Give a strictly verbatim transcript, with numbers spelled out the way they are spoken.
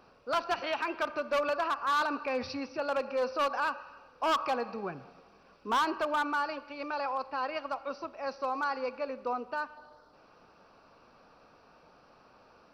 la saxiixan karto dawladaha caalamka heshiisyo laba geesood ah oo kala duwan maanta waa maalin qiimo leh oo taariikhda cusub ee Soomaaliya gali doonta